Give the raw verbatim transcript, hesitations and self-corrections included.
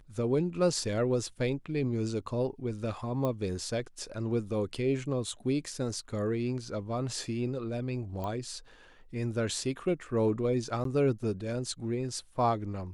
The windless air was faintly musical with the hum of insects and with the occasional squeaks and scurryings of unseen lemming mice in their secret roadways under the dense green sphagnum.